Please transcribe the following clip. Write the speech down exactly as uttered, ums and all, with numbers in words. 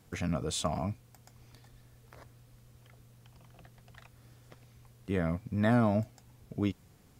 version of the song. You know, now we